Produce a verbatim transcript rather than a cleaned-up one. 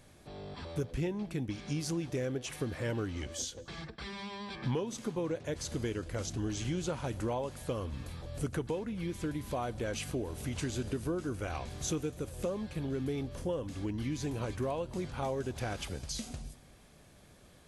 The pin can be easily damaged from hammer use. Most Kubota excavator customers use a hydraulic thumb. The Kubota U thirty-five dash four features a diverter valve so that the thumb can remain plumbed when using hydraulically powered attachments.